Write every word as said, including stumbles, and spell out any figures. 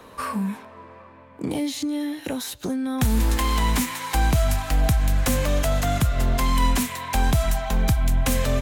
Něžně rozplynou.